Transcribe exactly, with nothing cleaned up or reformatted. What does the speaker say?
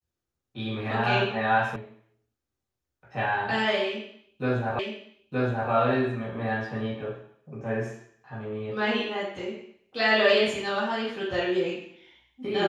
y me da Okey. me da sueño. O sea, Ay. los narra los narradores me me dan sueñito. Entonces, a mimir. Imagínate. Claro, y así no vas a disfrutar bien. No,